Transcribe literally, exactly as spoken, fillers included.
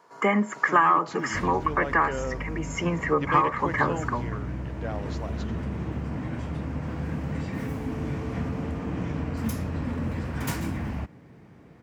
Dense clouds of smoke or dust can be seen through a powerful telescope. In Dallas last year.